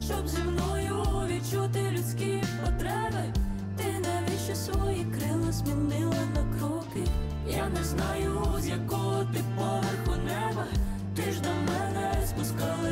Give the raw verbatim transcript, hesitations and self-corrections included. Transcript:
щоб зі мною відчути людські потреби. Ти навіщо свої крила змінила на кроки? Я не знаю, з якого ти поверху неба, ти ж до мене спускала